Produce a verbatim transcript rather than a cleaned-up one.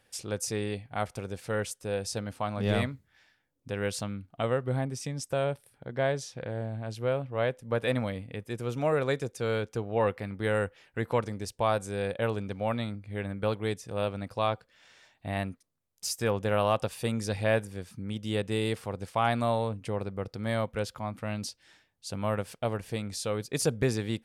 So let's say after the first uh, semifinal yeah. game, there were some other behind the scenes stuff, uh, guys, uh, as well, right? But anyway, it, it was more related to, to work, and we are recording this pod uh, early in the morning here in Belgrade, eleven o'clock. And still, there are a lot of things ahead with media day for the final, Jordi Bartomeu press conference, some other other things. So it's it's a busy week